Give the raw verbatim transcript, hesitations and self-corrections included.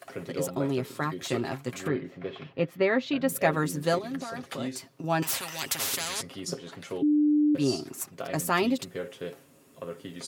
is only a fraction of the truth. It's there she discovers villains are afoot, ones who want to fell beings, assigned to other keys.